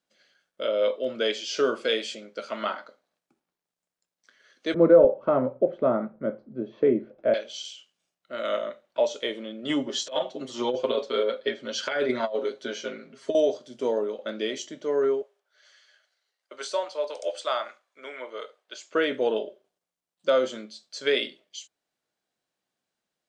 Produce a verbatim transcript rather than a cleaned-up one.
uh, om deze surfacing te gaan maken. Dit model gaan we opslaan met de Save As uh, als even een nieuw bestand om te zorgen dat we even een scheiding houden tussen de vorige tutorial en deze tutorial. Het bestand wat we opslaan noemen we de Spray Bottle duizend twee